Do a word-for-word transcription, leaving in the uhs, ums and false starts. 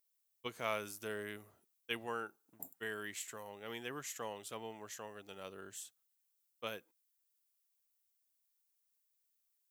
because they they weren't very strong. I mean, they were strong. Some of them were stronger than others, but